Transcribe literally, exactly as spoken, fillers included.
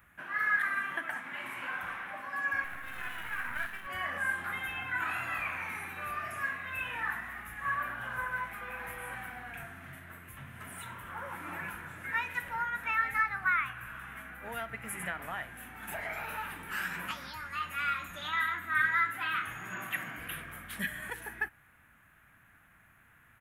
Well, because he's not alive.